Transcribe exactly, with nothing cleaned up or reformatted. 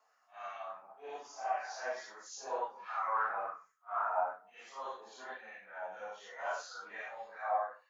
Um, build sites were still powered of uh, is, really, is written in uh, Node.js, so we had only power